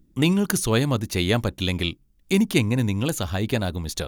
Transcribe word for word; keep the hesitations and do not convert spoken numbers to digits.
നിങ്ങൾക്ക് സ്വയം അത് ചെയ്യാൻ പറ്റില്ലെങ്കിൽ എനിക്ക് എങ്ങനെ നിങ്ങളെ സഹായിക്കാനാകും മിസ്റ്റർ!